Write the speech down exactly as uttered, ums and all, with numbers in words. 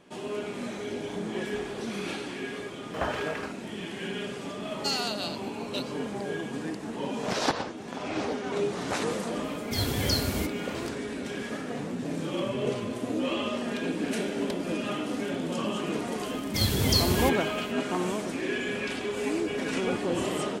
Там много? А там много?